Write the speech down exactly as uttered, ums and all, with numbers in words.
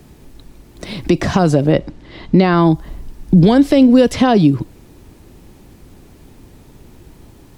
because of it. Now, one thing we'll tell you,